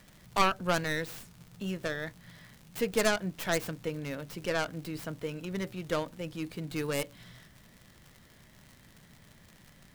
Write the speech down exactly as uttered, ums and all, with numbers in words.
aren't runners either, to get out and try something new, to get out and do something, even if you don't think you can do it.